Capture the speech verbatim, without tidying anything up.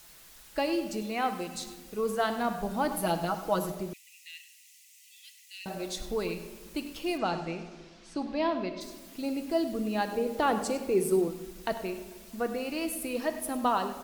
ਕਈ ਜ਼ਿਲ੍ਹਿਆਂ ਵਿੱਚ ਰੋਜ਼ਾਨਾ ਬਹੁਤ ਜ਼ਿਆਦਾ ਪੌਜ਼ਿਟਿਵਿਟੀ ਦਰ ਵਿੱਚ ਹੋਏ ਤਿੱਖੇ ਵਾਧੇ, ਸੂਬਿਆਂ ਵਿੱਚ ਕਲੀਨਿਕਲ ਬੁਨਿਆਦੀ ਢਾਂਚੇ ਤੇ ਜ਼ੋਰ ਅਤੇ ਵਧੇਰੇ ਸਿਹਤ ਸੰਭਾਲ